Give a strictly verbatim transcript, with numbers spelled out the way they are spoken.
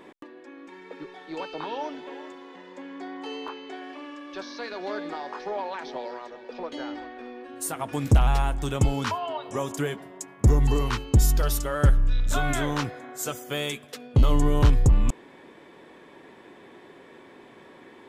You, you want the moon? Just say the word and I'll throw a lasso around and pull it down. Saka punta to the moon, road trip, vroom vroom, skr skr, zoom zoom, sa fake, no room.